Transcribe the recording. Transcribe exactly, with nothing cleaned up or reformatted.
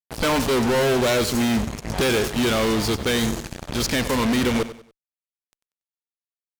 filmed the role as we did it. You know, it was a thing, just came from a meeting with